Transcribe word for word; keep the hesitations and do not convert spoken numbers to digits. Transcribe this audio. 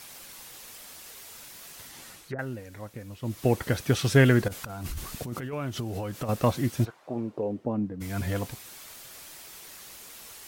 Jälleenrakennus on podcast, jossa selvitetään, kuinka Joensuu hoitaa taas itsensä kuntoon pandemian helpottua.